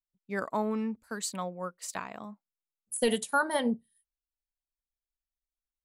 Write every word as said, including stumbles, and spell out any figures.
your own personal work style? So determine